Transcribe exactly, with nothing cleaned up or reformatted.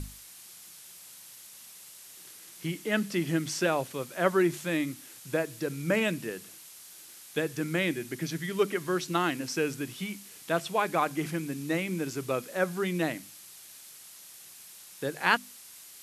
He emptied himself of everything that demanded, that demanded. Because if you look at verse nine, it says that he, that's why God gave him the name that is above every name. That at